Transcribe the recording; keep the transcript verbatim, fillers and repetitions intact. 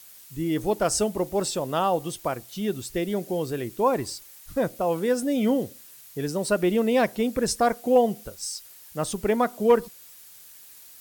de votação proporcional dos partidos teriam com os eleitores? Talvez nenhum. Eles não saberiam nem a quem prestar contas na Suprema Corte.